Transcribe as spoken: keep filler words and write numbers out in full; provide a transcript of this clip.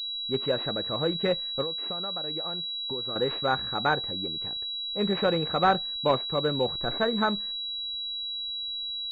یکی از شبکه‌هایی که رکسانا برای آن گزارش و خبر تهیه می‌کرد. انتشار این خبر بازتاب مختصری هم